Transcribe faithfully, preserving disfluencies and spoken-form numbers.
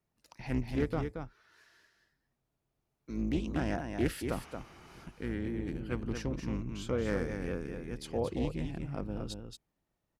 Han virker, han virker mener jeg, efter, efter øh, revolutionen, så jeg, jeg, jeg, jeg tror ikke, han har været